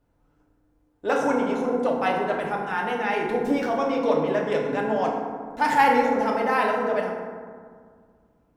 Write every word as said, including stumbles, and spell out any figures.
แล้วคุณอย่างนี้คุณจบไปคุณจะไปทำงานได้ไงทุกที่เขาก็มีกฎมีระเบียบเหมือนกันหมดถ้าแค่นี้คุณทำไม่ได้แล้วคุณจะไปทำ